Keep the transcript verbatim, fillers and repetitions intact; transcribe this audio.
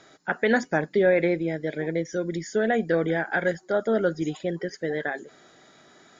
Apenas partió Heredia de regreso, Brizuela y Doria arrestó a todos los dirigentes federales.